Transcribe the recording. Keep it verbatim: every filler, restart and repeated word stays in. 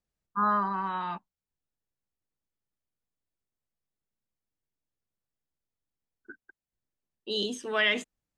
ああ、いい、素晴らしい。